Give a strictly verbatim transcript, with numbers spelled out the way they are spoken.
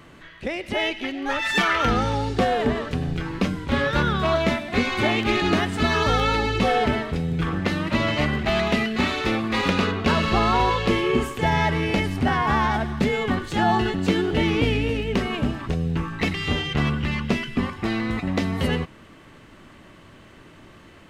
Can't take it much longer. Can't take it much longer. I won't be satisfied till I'm sure that you need me.